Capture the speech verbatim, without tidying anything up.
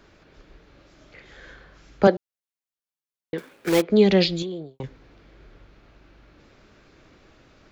на дне рождения